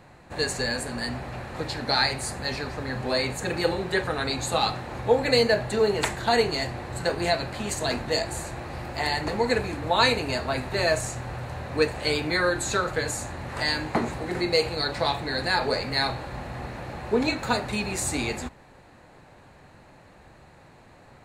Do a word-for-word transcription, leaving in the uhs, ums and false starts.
this is, and then put your guides, measure from your blade. It's going to be a little different on each saw. What we're going to end up doing is cutting it so that we have a piece like this. And then we're going to be lining it like this with a mirrored surface, and we're going to be making our trough mirror that way. Now, when you cut P V C, it's